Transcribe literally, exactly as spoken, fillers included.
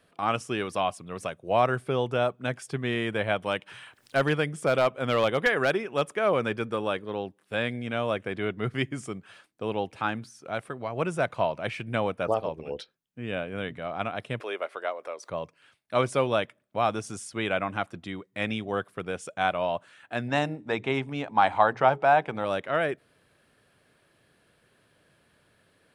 Honestly, it was awesome. There was like water filled up next to me. They had like everything set up and they were like, okay, ready, let's go. And they did the like little thing, you know, like they do in movies, and the little times. I forgot, what is that called? I should know what that's Lava called. Board. Yeah, there you go. I don't, I can't believe I forgot what that was called. I was so like, wow, this is sweet. I don't have to do any work for this at all. And then they gave me my hard drive back and they're like, all right,